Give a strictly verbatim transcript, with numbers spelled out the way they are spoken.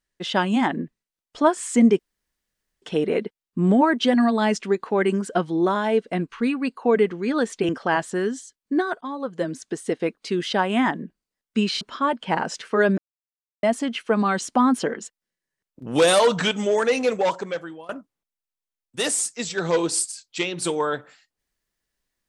Cheyenne, plus syndicated, more generalized recordings of live and pre-recorded real estate classes, not all of them specific to Cheyenne. Be sure to podcast for a message from our sponsors. Well, good morning and welcome, everyone. This is your host, James Orr.